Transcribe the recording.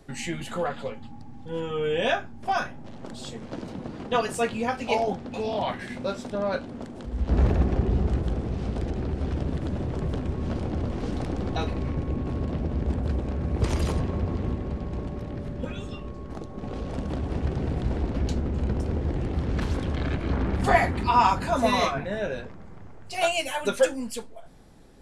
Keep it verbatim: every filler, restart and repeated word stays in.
your shoes correctly. Oh, uh, yeah? Fine. No, it's like you have to get... Oh, gosh. Let's not... Okay. Frick! Ah, oh, come Dang, on! Dang it, I was doing so well.